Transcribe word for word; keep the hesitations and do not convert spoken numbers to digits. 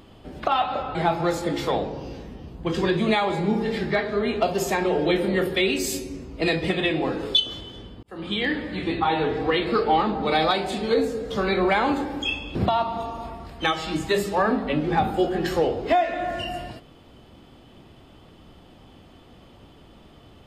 Stop. You have wrist control. What you want to do now is move the trajectory of the sandal away from your face and then pivot inward. From here, you can either break her arm. What I like to do is turn it around. Pop. Now she's disarmed and you have full control. Hey!